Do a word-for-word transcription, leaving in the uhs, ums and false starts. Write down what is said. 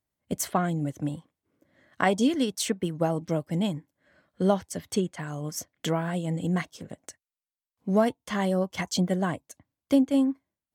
It's fine with me. Ideally, it should be well broken in. Lots of tea towels, dry and immaculate. White tile catching the light. Ding ding.